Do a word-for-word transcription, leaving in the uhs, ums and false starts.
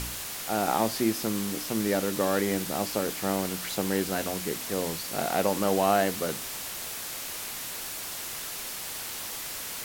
uh, I'll see some some of the other Guardians, I'll start throwing, and for some reason I don't get kills. I, I don't know why, but